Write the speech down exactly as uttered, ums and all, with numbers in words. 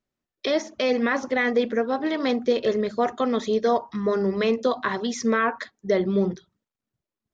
Es el más grande y probablemente el mejor conocido monumento a Bismarck del mundo.